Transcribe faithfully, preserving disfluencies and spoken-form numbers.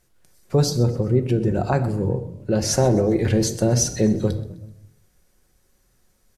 Post vaporiĝo de la akvo la saloj restas en oceano.